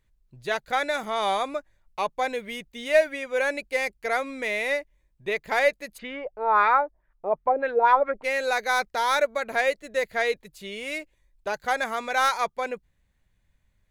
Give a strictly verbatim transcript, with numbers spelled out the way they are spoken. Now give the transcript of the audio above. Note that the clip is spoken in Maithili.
जखन हम अपन वित्तीय विवरणकेँ क्रममे देखैत छी आ अपन लाभकेँ लगातार बढ़ैत देखैत छी तखन हमरा अपन